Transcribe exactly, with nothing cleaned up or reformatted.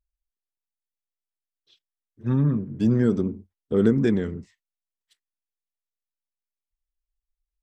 Hmm, bilmiyordum. Öyle mi deniyormuş?